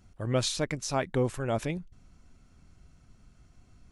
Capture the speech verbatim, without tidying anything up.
Or must second sight go for nothing?